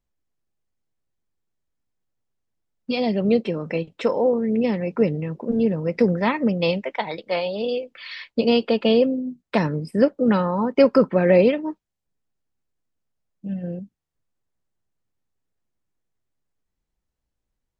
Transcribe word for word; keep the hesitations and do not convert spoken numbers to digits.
Nghĩa là giống như kiểu cái chỗ, nghĩa là cái quyển cũng như là cái thùng rác mình ném tất cả những cái những cái cái cái cảm xúc nó tiêu cực vào đấy đúng không? Ừ.